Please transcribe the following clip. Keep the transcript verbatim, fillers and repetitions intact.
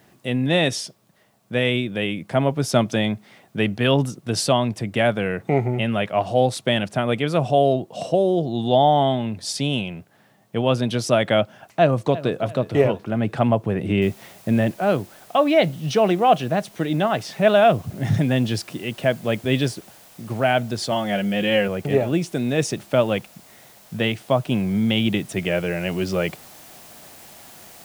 In this, they they come up with something. They build the song together mm-hmm. in like a whole span of time. Like it was a whole whole long scene. It wasn't just like a oh I've got oh, the I've got the yeah. hook. Let me come up with it here, and then oh oh yeah Jolly Roger, that's pretty nice. Hello, and then just it kept like they just grabbed the song out of midair. Like yeah. at least in this, it felt like they fucking made it together, and it was like